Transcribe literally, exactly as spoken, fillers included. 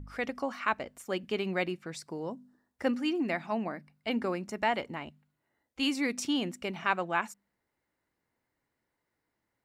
critical habits like getting ready for school, completing their homework, and going to bed at night. These routines can have a lasting